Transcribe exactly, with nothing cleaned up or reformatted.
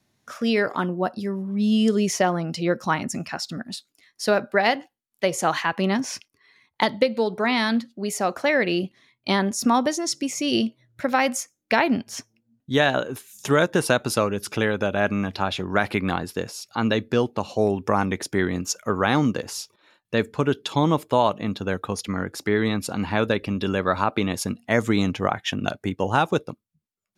clear on what you're really selling to your clients and customers. So at Bread, they sell happiness. At Big Bold Brand, we sell clarity. And Small Business B C provides guidance. Yeah, throughout this episode, it's clear that Ed and Natasha recognize this, and they built the whole brand experience around this. They've put a ton of thought into their customer experience and how they can deliver happiness in every interaction that people have with them.